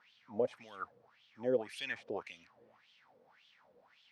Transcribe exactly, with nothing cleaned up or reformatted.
much more nearly finished looking.